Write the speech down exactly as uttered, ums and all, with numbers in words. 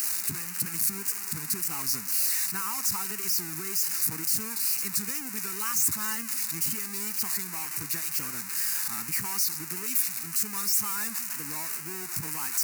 twenty-two thousand. Now our target is to raise forty-two, and today will be the last time you hear me talking about Project Jordan, uh, because we believe in two months' time the Lord will provide.